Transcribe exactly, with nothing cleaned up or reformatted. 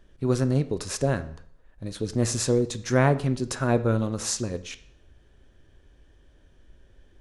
He was unable to stand, and it was necessary to drag him to Tyburn on a sledge.